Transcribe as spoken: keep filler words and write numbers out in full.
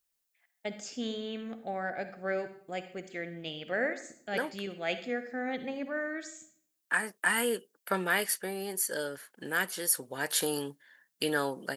A team or a group, like, with your neighbors? Like, do Nope. you like your current neighbors? I I from my experience of not just watching, you know, like